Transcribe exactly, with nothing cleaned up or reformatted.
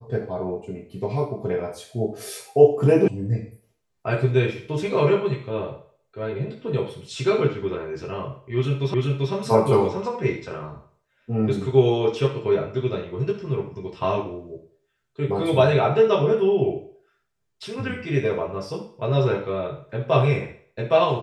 옆에 바로 좀 있기도 하고 그래가지고 어 그래도 좋네. 아니 근데 또 생각을 해보니까 만약에 핸드폰이 없으면 지갑을 들고 다녀야 되잖아. 요즘 또 요즘 또 삼성 그 맞아. 삼성페이 있잖아. 그래서 음, 그거 지갑도 거의 안 들고 다니고 핸드폰으로 모든 거 다 하고. 그리고 그거 맞아. 만약에 안 된다고 해도 음. 친구들끼리 내가 만났어? 만나서 약간 엠빵해. 엠빵하고